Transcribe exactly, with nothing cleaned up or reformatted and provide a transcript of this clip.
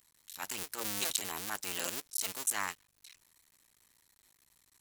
phá thành công nhiều chuyên án ma túy lớn xuyên quốc gia.